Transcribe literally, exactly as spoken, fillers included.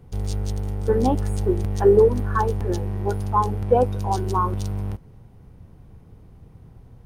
The next day, a lone hiker was found dead on Mount